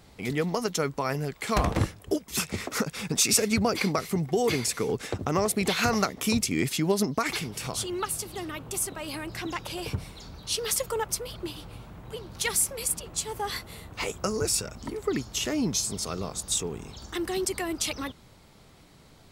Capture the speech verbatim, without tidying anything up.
and your mother drove by in her car. Oh, and she said you might come back from boarding school and asked me to hand that key to you if you wasn't back in time. She must have known I'd disobey her and come back here. She must have gone up to meet me. We just missed each other. Hey, Alyssa, you've really changed since I last saw you. I'm going to go and check my...